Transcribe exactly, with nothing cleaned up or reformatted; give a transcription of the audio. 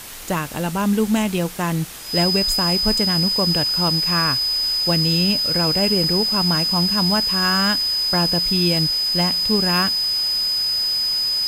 จากอัลบั้มลูกแม่เดียวกันแล้วเว็บไซต์พจนานุกรม .com ค่ะวันนี้เราได้เรียนรู้ความหมายของคำว่าท้าปราตะเพียรและธุระ